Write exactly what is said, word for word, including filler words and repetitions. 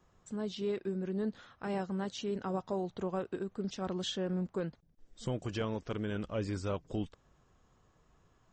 же өмүрүнүн аягына чейин абакка олтурууга өкүм чыгарылышы мүмкүн. Соңку жаңылыктар менен Азиза Култ.